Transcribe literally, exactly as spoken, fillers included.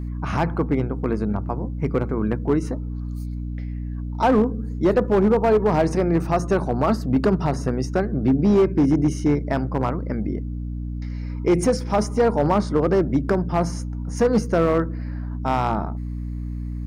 hard copy কিন্তু কলেজত নাপাব সেই কথাটো উল্লেখ কৰিছে আৰু ইয়াতে পঢ়িব পাৰিব higher secondary first year commerce BCom first semester BBA PGDCA MCom আৰু MBA HS first year commerce লগতে বিকম ফাৰ্ষ্ট সেমিষ্টাৰৰ